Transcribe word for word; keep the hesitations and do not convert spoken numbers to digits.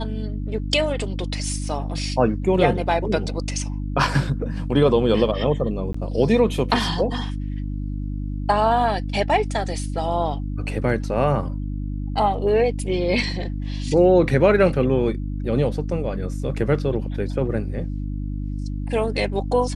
한 육 개월 정도 됐어. 아 육 개월이나 미안해, 말 몇 주 됐어? 못해서. 음. 우리가 너무 연락 안 하고 살았나 보다. 어디로 취업했어? 나 개발자 됐어. 아, 개발자. 아, 의외지. 너 개발이랑 별로 연이 없었던 거 아니었어? 개발자로 갑자기 취업을 했네. 그러게, 먹고